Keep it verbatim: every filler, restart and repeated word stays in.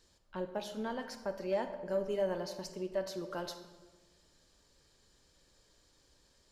El personal expatriat gaudirà de les festivitats locals.